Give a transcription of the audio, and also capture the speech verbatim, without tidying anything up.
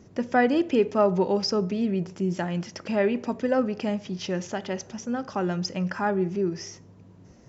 The Friday paper will also be redesigned to carry popular weekend features such as personal columns and car reviews.